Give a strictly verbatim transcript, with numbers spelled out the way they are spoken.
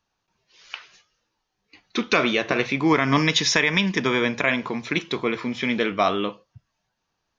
Tuttavia tale figura non necessariamente doveva entrare in conflitto con le funzioni del vallo.